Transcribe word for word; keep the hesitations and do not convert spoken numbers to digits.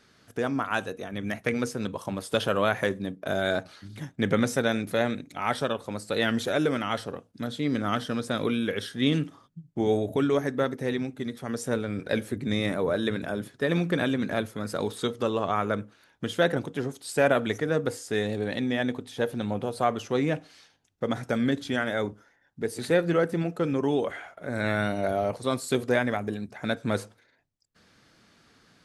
تجمع عدد، يعني بنحتاج مثلا نبقى خمستاشر واحد، نبقى نبقى مثلا فاهم عشرة ل خمستاشر، يعني مش اقل من عشرة، ماشي من عشرة مثلا اقول عشرين، وكل واحد بقى بيتهيألي ممكن يدفع مثلا ألف جنيه او اقل من ألف، بيتهيألي ممكن اقل من ألف مثلا، او الصيف ده الله اعلم. مش فاكر، انا كنت شفت السعر قبل كده، بس بما اني يعني كنت شايف ان الموضوع صعب شوية فما اهتمتش يعني قوي. بس شايف دلوقتي ممكن نروح، آه خصوصا الصيف ده يعني بعد الامتحانات مثلا.